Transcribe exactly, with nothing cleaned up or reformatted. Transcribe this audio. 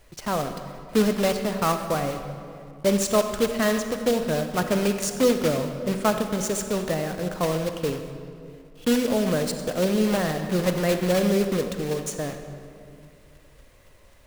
Talent, who had met her halfway, then stopped with hands before her like a meek schoolgirl in front of Missus Kildare and Colin McKeith. He almost the only man who had made no movement towards her.